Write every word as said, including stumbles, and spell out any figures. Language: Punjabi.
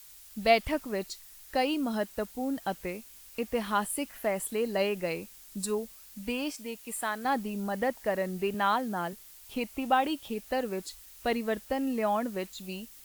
ਬੈਠਕ ਵਿੱਚ ਕਈ ਮਹੱਤਵਪੂਰਨ ਅਤੇ ਇਤਿਹਾਸਿਕ ਫੈਸਲੇ ਲਏ ਗਏ ਜੋ ਦੇਸ਼ ਦੇ ਕਿਸਾਨਾਂ ਦੀ ਮਦਦ ਕਰਨ ਦੇ ਨਾਲ ਨਾਲ ਖੇਤੀਬਾੜੀ ਖੇਤਰ ਵਿੱਚ ਪਰਿਵਰਤਨ ਲਿਆਉਣ ਵਿੱਚ ਵੀ